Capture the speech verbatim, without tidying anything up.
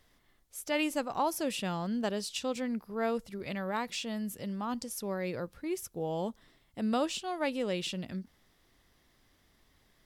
Studies have also shown that as children grow through interactions in Montessori or preschool, emotional regulation improves.